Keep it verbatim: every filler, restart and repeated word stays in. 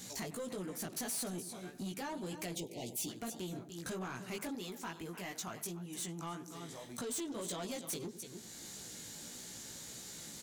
提高到六十七歲，而家會繼續維持不變。佢話喺今年發表嘅財政預算案，佢宣布咗一整